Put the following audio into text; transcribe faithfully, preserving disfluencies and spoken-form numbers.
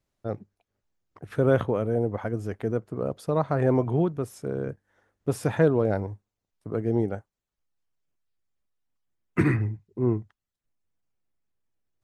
فراخ وارانب وحاجات زي كده، بتبقى بصراحة هي مجهود بس بس حلوة يعني، بتبقى جميلة. أمم.